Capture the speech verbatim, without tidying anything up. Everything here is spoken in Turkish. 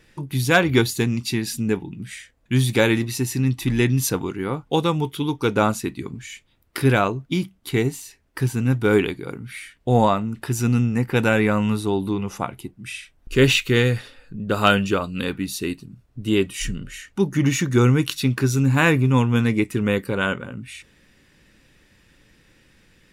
Bu güzel gösterinin içerisinde bulmuş. Rüzgar elbisesinin tüllerini savuruyor. O da mutlulukla dans ediyormuş. Kral ilk kez kızını böyle görmüş. O an kızının ne kadar yalnız olduğunu fark etmiş. Keşke daha önce anlayabilseydim diye düşünmüş. Bu gülüşü görmek için kızını her gün ormana getirmeye karar vermiş.